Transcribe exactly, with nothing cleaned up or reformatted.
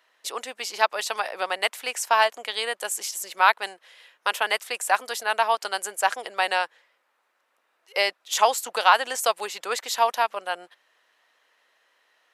Untypisch, ich habe euch schon mal über mein Netflix-Verhalten geredet, dass ich das nicht mag, wenn manchmal Netflix Sachen durcheinander haut und dann sind Sachen in meiner äh, schaust du gerade Liste, obwohl ich die durchgeschaut habe und dann